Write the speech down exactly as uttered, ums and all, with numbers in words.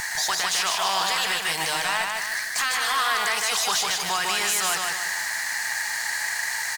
خودش را عاقل بپندارد، تنها اندکی خوش اقبالی ذات